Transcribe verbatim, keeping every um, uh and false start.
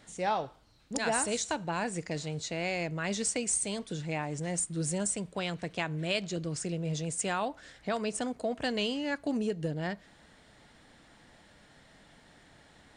A cesta básica, gente, é mais de seiscentos reais, né? duzentos e cinquenta, que é a média do auxílio emergencial, realmente você não compra nem a comida, né?